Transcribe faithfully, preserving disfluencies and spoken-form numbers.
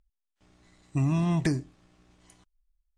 ഉണ്ട്.